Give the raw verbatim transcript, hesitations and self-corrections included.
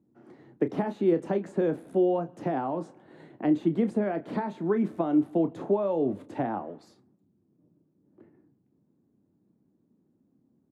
The cashier takes her four towels and she gives her a cash refund for twelve towels.